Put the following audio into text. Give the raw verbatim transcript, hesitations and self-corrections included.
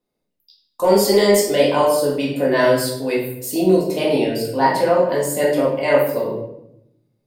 Consonants may also be pronounced with simultaneous lateral and central airflow.